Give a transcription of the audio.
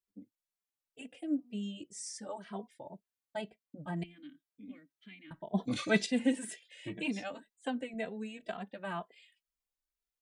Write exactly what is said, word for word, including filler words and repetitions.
It can be so helpful, like banana Mhm. or pineapple, which is, you Yes. know, something that we've talked about.